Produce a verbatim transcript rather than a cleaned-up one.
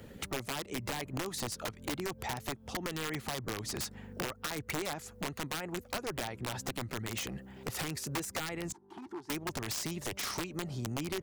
to provide a diagnosis of idiopathic pulmonary fibrosis, or I P F, when combined with other diagnostic information. Thanks to this guidance, Keith was able to receive the treatment he needed